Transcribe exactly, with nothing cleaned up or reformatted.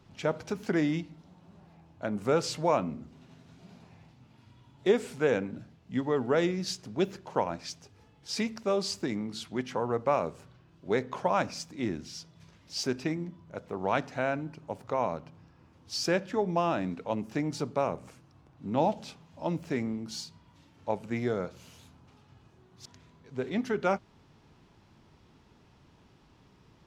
chapter three and verse one. If then you were raised with Christ, seek those things which are above, where Christ is, sitting at the right hand of God. Set your mind on things above, not on things of the earth. The introduction